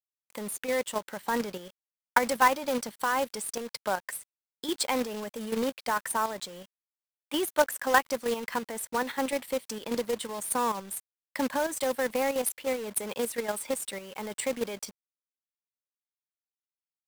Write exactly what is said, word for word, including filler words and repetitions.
and spiritual profundity, are divided into five distinct books, each ending with a unique doxology. These books collectively encompass one hundred fifty individual psalms, composed over various periods in Israel's history and attributed to